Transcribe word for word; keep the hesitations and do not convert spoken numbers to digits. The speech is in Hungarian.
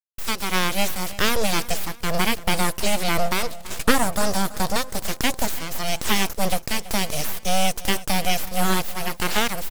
Federal Reserve elméleti szakemberek például Clevelandben arról gondolkodnak, hogyha két százalék helyett mondjuk kettő egész hét, kettő egész nyolc vagy akár három